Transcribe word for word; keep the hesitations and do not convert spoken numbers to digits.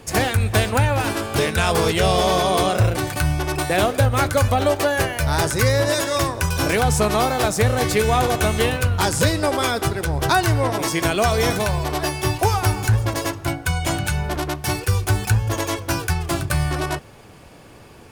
Gente nueva de Nueva York. ¿De dónde más, compa Lupe? Así es, Diego. Arriba Sonora, la Sierra de Chihuahua también. Así nomás, primo. ¡Ánimo! Y Sinaloa, viejo.